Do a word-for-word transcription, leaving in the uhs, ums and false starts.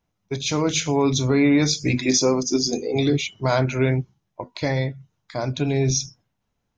The church holds various weekly services in English, Mandarin, Hokkien, Cantonese.